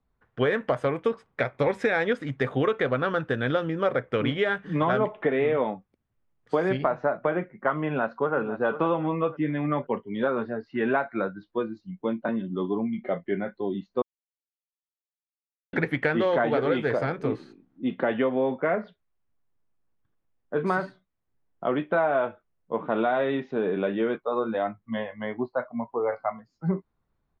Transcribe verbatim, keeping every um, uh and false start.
Pueden pasar otros catorce años y te juro que van a mantener la misma rectoría. No la... lo creo. Puede sí. pasar, puede que cambien las cosas. O sea, todo mundo tiene una oportunidad. O sea, si el Atlas después de cincuenta años logró un bicampeonato histórico, sacrificando cayó, jugadores de Santos y, y cayó Bocas. Es más, ahorita ojalá y se la lleve todo León. Me, me gusta cómo juega James.